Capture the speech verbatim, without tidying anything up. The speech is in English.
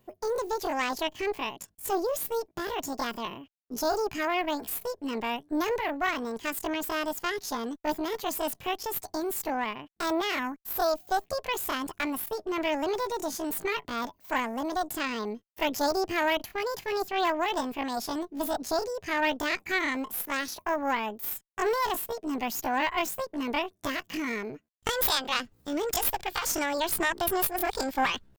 individualize your comfort so you sleep better together. J D Power ranks Sleep Number number one in customer satisfaction with mattresses purchased in-store. And now, save fifty percent on the Sleep Number Limited Edition Smart Bed for a limited time. For J D Power twenty twenty-three award information, visit j d power dot com slash awards. Only at a Sleep Number store or sleep number dot com. I'm Sandra, and I'm just the professional your small business was looking for.